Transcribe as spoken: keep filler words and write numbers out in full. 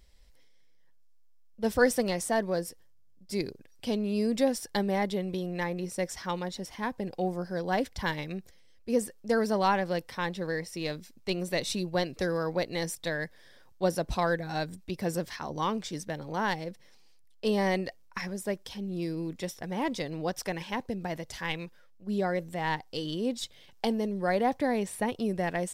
the first thing I said was, dude, can you just imagine being ninety-six, how much has happened over her lifetime? Because there was a lot of like controversy of things that she went through or witnessed or was a part of because of how long she's been alive. And I was like, can you just imagine what's going to happen by the time we are that age? And then right after I sent you that, I